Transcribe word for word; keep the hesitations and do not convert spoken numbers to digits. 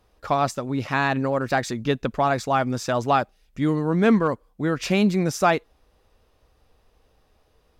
costs that we had in order to actually get the products live and the sales live. If you remember, we were changing the site